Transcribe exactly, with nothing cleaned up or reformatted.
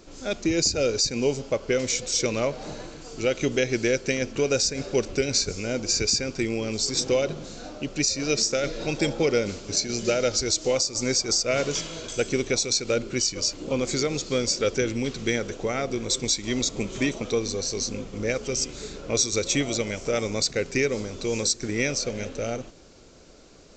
a ter essa, esse novo papel institucional, já que o B R D E tem toda essa importância, né, de sessenta e um anos de história e precisa estar contemporâneo, precisa dar as respostas necessárias daquilo que a sociedade precisa. Bom, nós fizemos um plano de estratégia muito bem adequado, nós conseguimos cumprir com todas as nossas metas, nossos ativos aumentaram, nossa carteira aumentou, nossos clientes aumentaram.